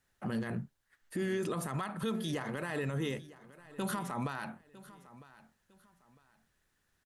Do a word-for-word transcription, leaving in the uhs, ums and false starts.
เหมือนกันคือเราสามารถเพิ่มกี่อย่างก็ได้เลยเนาะพี่เพิ่มข้าวสามบาท